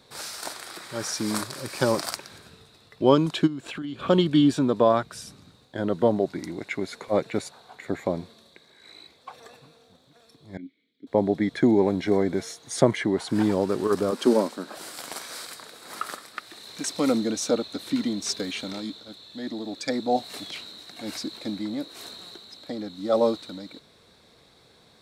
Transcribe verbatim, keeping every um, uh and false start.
I see, I count one, two, three honeybees in the box and a bumblebee, which was caught just for fun. And the bumblebee too will enjoy this sumptuous meal that we're about to offer. At this point I'm going to set up the feeding station. I, I've made a little table which makes it convenient. It's painted yellow to make it